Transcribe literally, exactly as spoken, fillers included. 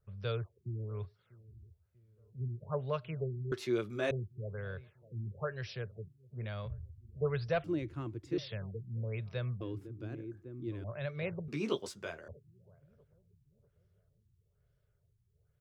of those two, how lucky they were to have met each other in the partnership that, you know, there was definitely a competition that made them both better, you know, and it made the Beatles better.